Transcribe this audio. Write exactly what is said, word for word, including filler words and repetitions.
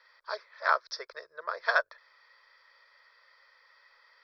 I have taken it into my head.